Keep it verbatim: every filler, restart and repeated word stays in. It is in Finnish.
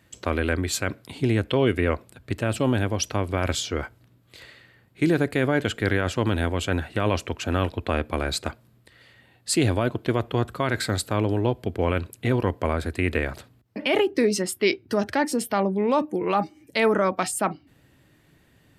Tallille, missä Hilja Toivio pitää suomenhevostaan värssyä. Hilja tekee väitöskirjaa suomenhevosen jalostuksen alkutaipaleesta. Siihen vaikuttivat tuhatkahdeksansataaluvun loppupuolen eurooppalaiset ideat. Erityisesti tuhatkahdeksansataaluvun lopulla Euroopassa